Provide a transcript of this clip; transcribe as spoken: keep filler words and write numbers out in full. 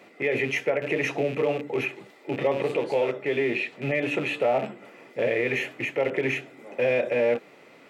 e a gente espera que eles cumpram os, o próprio protocolo que eles, nem eles solicitaram, é, eles, espero que eles é, é,